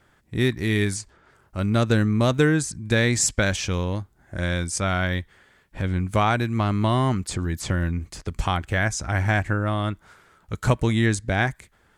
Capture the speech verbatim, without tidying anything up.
It is another Mother's Day special, as I have invited my mom to return to the podcast. I had her on a couple years back,